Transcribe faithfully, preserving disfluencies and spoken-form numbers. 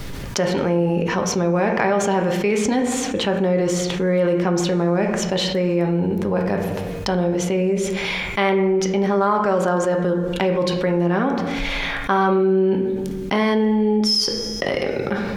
definitely helps my work. I also have a fierceness, which I've noticed really comes through my work, especially um, the work I've done overseas. And in Halal Girls, I was able, able to bring that out. Um, and uh,